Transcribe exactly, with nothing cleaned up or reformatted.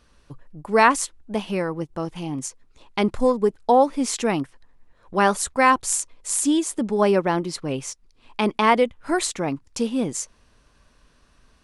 grasped the hare with both hands and pulled with all his strength, while Scraps seized the boy around his waist and added her strength to his.